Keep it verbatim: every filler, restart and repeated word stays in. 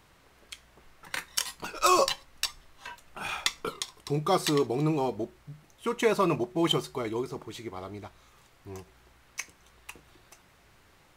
돈가스 먹는 거 못, 쇼츠에서는 못 보셨을 거예요. 여기서 보시기 바랍니다. 음.